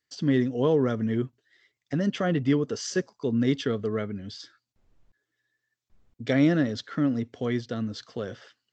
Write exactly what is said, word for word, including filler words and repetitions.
estimating oil revenue, and then trying to deal with the cyclical nature of the revenues. Guyana is currently poised on this cliff.